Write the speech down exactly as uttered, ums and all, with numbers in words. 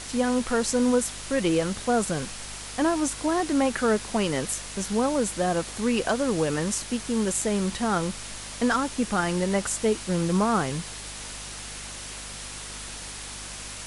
The young person was pretty and pleasant, and I was glad to make her acquaintance, as well as that of three other women speaking the same tongue and occupying the next stateroom to mine.